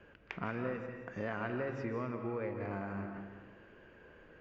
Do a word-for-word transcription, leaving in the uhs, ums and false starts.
unless yeah, unless you want to go and uh